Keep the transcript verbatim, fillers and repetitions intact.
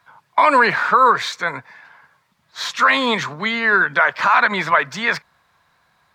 unrehearsed and strange, weird dichotomies of ideas